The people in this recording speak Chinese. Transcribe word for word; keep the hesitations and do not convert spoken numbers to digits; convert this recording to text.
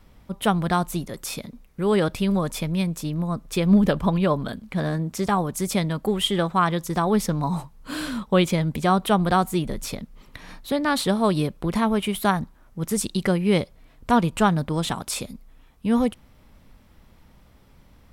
赚不到自己的钱。如果有听我前面节目节目的朋友们，可能知道我之前的故事的话，就知道为什么我以前比较赚不到自己的钱。所以那时候也不太会去算我自己一个月到底赚了多少钱，因为会